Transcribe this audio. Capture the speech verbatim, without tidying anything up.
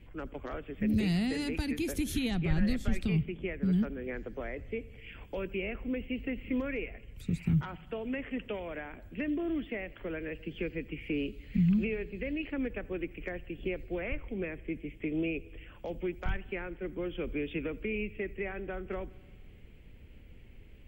Να αποχρώσεις ενδείξεις. Ναι, επαρκή στοιχεία πάντως. Επαρκή στοιχεία, τέλος πάντων, για να το πω έτσι. Ότι έχουμε σύσταση συμμορίας. Αυτό μέχρι τώρα δεν μπορούσε εύκολα να στοιχειοθετηθεί, mm-hmm. διότι δεν είχαμε τα αποδεικτικά στοιχεία που έχουμε αυτή τη στιγμή, όπου υπάρχει άνθρωπος ο οποίος ειδοποίησε τριάντα ανθρώπους